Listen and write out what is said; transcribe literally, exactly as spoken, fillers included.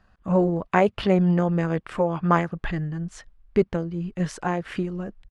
Oh, I claim no merit for my repentance, bitterly as I feel it.